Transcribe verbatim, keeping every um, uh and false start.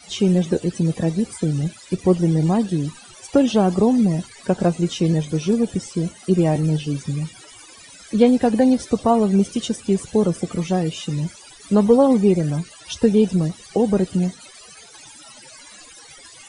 различие между этими традициями и подлинной магией столь же огромное, как различие между живописью и реальной жизнью. Я никогда не вступала в мистические споры с окружающими, но была уверена, что ведьмы, оборотни